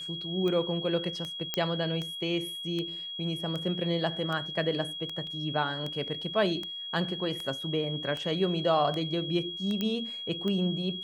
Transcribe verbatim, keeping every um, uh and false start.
futuro, con quello che ci aspettiamo da noi stessi, quindi siamo sempre nella tematica dell'aspettativa anche, perché poi anche questa subentra, cioè io mi do degli obiettivi e quindi